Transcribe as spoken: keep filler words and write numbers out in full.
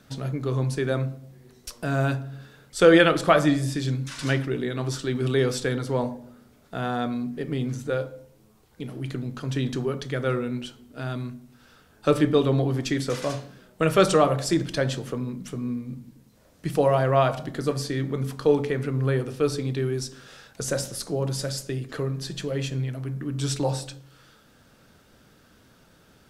and I can go home and see them. Uh, so yeah, no, it was quite an easy decision to make really, and obviously with Leo staying as well, um, it means that you know we can continue to work together and um, hopefully build on what we've achieved so far. When I first arrived, I could see the potential from from before I arrived, because obviously when the call came from Leo, the first thing you do is assess the squad, assess the current situation. You know, we we just lost